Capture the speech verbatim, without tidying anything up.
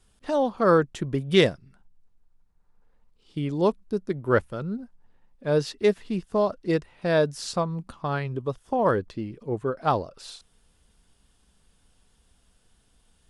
Tell her to begin." He looked at the griffin as if he thought it had some kind of authority over Alice.